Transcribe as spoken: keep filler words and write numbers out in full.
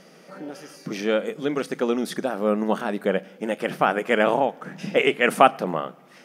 Pois uh, lembras-te daquele anúncio que dava numa rádio que era eu não quero fado, eu quero rock. Eu quero fado também.